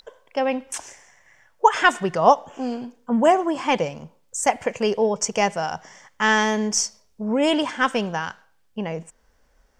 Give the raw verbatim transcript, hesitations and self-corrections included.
going, what have we got? Mm. And where are we heading, separately or together? And really having that, you know,